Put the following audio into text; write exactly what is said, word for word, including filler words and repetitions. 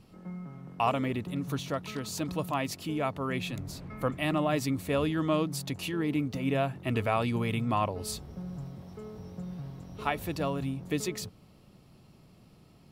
Automated infrastructure simplifies key operations, from analyzing failure modes to curating data and evaluating models. High-fidelity, physics